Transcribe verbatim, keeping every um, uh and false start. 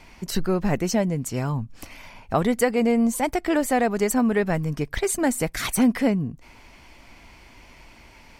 주고 받으셨는지요? 어릴 적에는 산타클로스 할아버지의 선물을 받는 게 크리스마스의 가장 큰